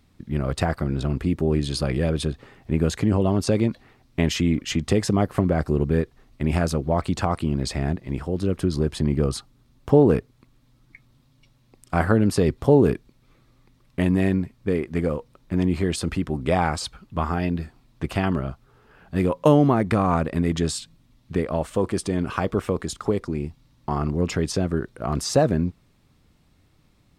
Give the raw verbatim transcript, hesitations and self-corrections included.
you know, attack on his own people. He's just like, yeah, it's just, and he goes, can you hold on one second? And she, she takes the microphone back a little bit, and he has a walkie-talkie in his hand, and he holds it up to his lips, and he goes, pull it. I heard him say, pull it. And then they, they go, and then you hear some people gasp behind the camera, and they go, oh my God. And they just, they all focused in, hyper-focused quickly on World Trade Center, on seven,